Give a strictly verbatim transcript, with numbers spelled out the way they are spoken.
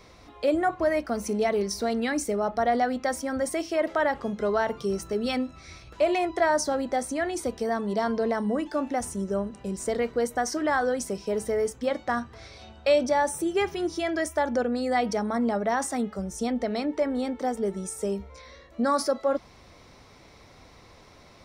Él no puede conciliar el sueño y se va para la habitación de Seher para comprobar que esté bien. Él entra a su habitación y se queda mirándola muy complacido. Él se recuesta a su lado y Seher se despierta. Ella sigue fingiendo estar dormida y Yaman la abraza inconscientemente mientras le dice: «No soporto